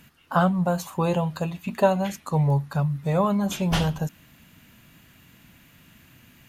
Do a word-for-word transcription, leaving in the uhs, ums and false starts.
Ambas fueron calificadas como campeonas en natación.